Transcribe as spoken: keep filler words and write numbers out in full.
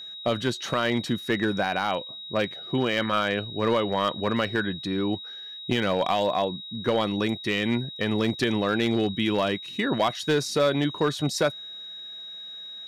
of just trying to figure that out. Like, who am I? What do I want? What am I here to do? You know, I'll I'll go on LinkedIn, and LinkedIn Learning will be like, here, watch this uh, new course from Seth